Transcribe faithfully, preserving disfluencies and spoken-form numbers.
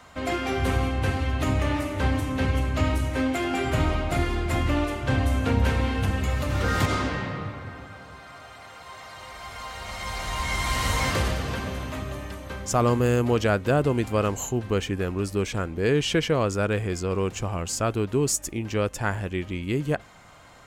سلام مجدد، امیدوارم خوب باشید. امروز دوشنبه ششم آذر هزار و چهارصد و دو است. اینجا تحریریه